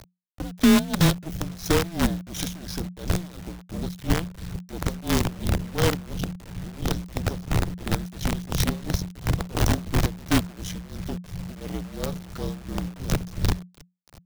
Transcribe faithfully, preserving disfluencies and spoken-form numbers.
pretende utilizar procesos de cercanía con la población, tratando de vincularnos en las distintas organizaciones sociales a partir del conocimiento de la realidad en cada uno de los lugares.